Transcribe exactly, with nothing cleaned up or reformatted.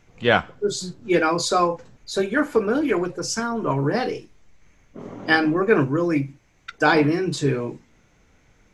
Yeah. You know, so so you're familiar with the sound already. And we're going to really dive into